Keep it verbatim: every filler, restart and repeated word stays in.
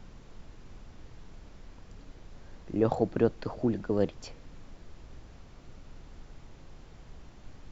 Леха прет, ты хули говорить.